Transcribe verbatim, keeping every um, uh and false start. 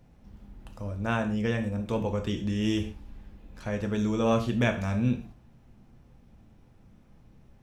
ก่อนหน้านี้ก็ยังอย่างนั้นตัวปกติดีใครจะไปรู้แล้วว่าคิดแบบนั้น